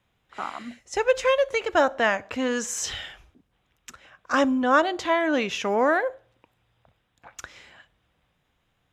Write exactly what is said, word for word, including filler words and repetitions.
prom. So I've been trying to think about that because I'm not entirely sure.